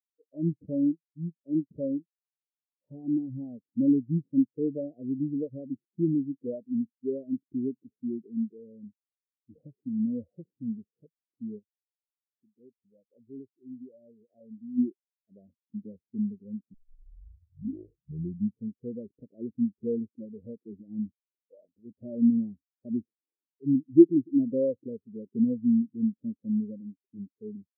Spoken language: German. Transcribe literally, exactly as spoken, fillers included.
On-Point, Deep On-Point, hammerhart. Melodie von Sober, also diese Woche habe ich viel Musik gehört und mich sehr inspiriert gefühlt und äh, die Hoffnung, neue Hoffnung geschöpft hier für Deutschrap, obwohl es irgendwie R und B, aber mit der Stimme begrenzt. Ja, Melodie von Sober, ich packe alles in die Playlist, Leute, hört euch an. Boah, brutale Nummer. Habe ich in, wirklich in der Dauerschleife gehört, genau wie den Song von Murat und Cody.